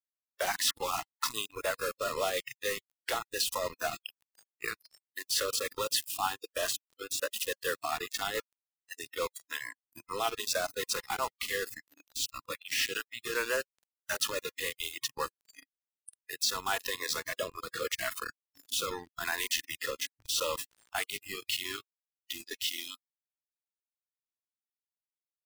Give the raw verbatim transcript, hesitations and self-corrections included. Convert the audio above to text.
back squat, clean, whatever, but like they got this far without it. You know? And so it's like, let's find the best movements that fit their body type and then go from there. And a lot of these athletes, like, I don't care if you're good at this stuff, like, you shouldn't be good at it. That's why they pay me to work with you. And so my thing is, like, I don't want to coach effort. So, and I need you to be coaching. So if I give you a cue, do the cue,